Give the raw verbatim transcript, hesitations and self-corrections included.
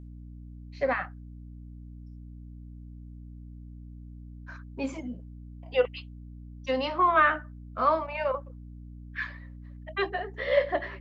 是吧？你是九零九零后吗？哦，没有。